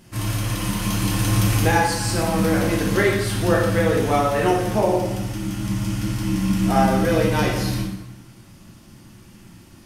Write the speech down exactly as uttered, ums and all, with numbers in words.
master cylinder. I mean, the brakes work really well. They don't pull. Uh, really nice.